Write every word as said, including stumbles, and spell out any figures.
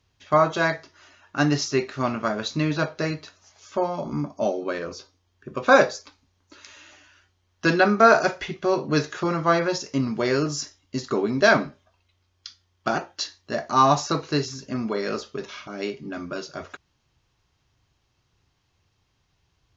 project, and this is the coronavirus news update from All Wales People First. The number of people with coronavirus in Wales is going down, but there are still places in Wales with high numbers of